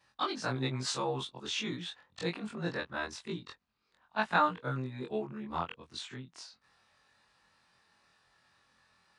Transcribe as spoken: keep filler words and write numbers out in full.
On examining the soles of the shoes taken from the dead man's feet, I found only the ordinary mud of the streets.